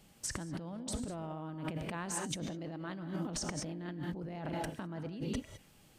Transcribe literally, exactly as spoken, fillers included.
els cantons, però en aquest cas jo també demano als que tenen poder a Madrid